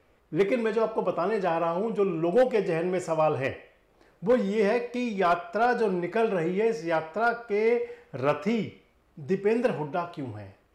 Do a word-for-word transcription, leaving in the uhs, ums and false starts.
लेकिन मैं जो आपको बताने जा रहा हूं, जो लोगों के जहन में सवाल है वो ये है कि यात्रा जो निकल रही है, इस यात्रा के रथी दीपेंद्र हुड्डा क्यों हैं।